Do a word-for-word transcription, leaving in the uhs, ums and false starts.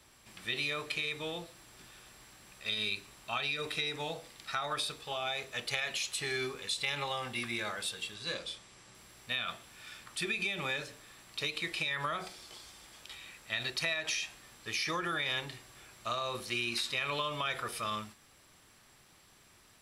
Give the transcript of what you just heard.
video cable, a audio cable, power supply attached to a standalone D V R such as this. Now, to begin with, take your camera and attach the shorter end of the standalone microphone